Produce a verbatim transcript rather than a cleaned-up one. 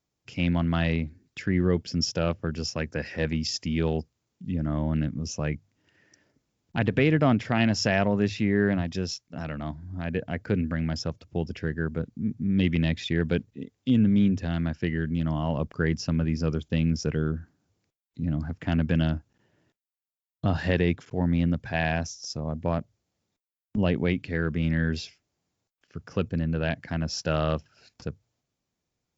came on my tree ropes and stuff are just like the heavy steel, you know, and it was like, I debated on trying a saddle this year, and I just, I don't know. I, did, I couldn't bring myself to pull the trigger, but maybe next year. But in the meantime, I figured, you know, I'll upgrade some of these other things that are, you know, have kind of been a a headache for me in the past. So I bought lightweight carabiners for clipping into that kind of stuff to